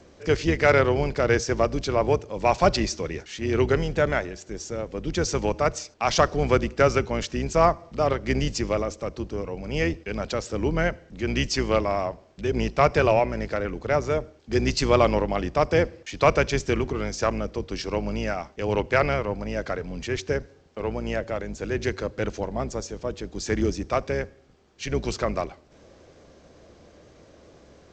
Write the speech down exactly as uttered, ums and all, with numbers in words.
că fiecare român care se va duce la vot va face istorie. Și rugămintea mea este să vă duceți să votați așa cum vă dictează conștiința, dar gândiți-vă la statutul României în această lume, gândiți-vă la demnitate, la oamenii care lucrează, gândiți-vă la normalitate și toate aceste lucruri înseamnă totuși România europeană, România care muncește, România care înțelege că performanța se face cu seriozitate și nu cu scandal.